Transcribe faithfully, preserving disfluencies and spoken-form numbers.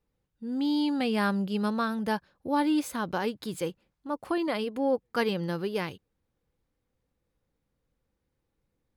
ꯃꯤ ꯃꯌꯥꯝꯒꯤ ꯃꯃꯥꯡꯗ ꯋꯥꯔꯤ ꯁꯥꯕ ꯑꯩ ꯀꯤꯖꯩ꯫ ꯃꯈꯣꯏꯅ ꯑꯩꯕꯨ ꯀꯔꯦꯝꯅꯕ ꯌꯥꯏ꯫